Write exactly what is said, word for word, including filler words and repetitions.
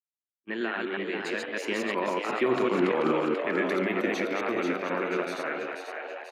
Nell'aria invece si incoa a fiuto con l'ollo, eventualmente incitato dalle parole della saga.